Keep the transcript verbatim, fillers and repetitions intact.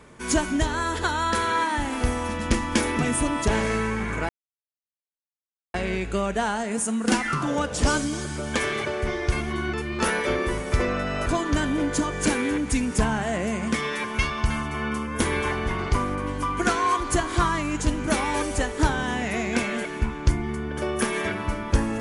จากนายไม่สนใจใครก็ได้สำหรับตัวฉันคนนั้นชอบฉันจริงใจพร้อมจะให้ฉันพร้อมจะให้